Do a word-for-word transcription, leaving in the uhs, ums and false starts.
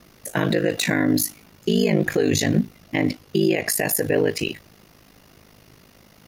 under the terms e-inclusion and e-accessibility.